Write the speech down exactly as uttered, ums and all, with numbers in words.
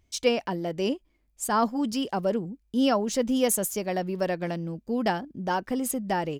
ಷ್ಟೇ ಅಲ್ಲದೆ ಸಾಹೂಜೀ ಅವರು ಈ ಔಷಧೀಯ ಸಸ್ಯಗಳ ವಿವರಗಳನ್ನು ಕೂಡ ದಾಖಲಿಸಿದ್ದಾರೆ.